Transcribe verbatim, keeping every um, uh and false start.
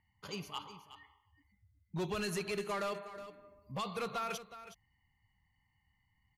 খিফা, গোপনে জিকির করো, ভদ্রতার